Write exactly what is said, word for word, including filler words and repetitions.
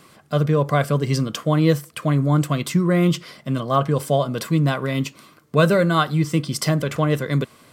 Other people probably feel that he's in the twentieth, twenty-one, twenty-two range, and then a lot of people fall in between that range. Whether or not you think he's tenth or twentieth or in between,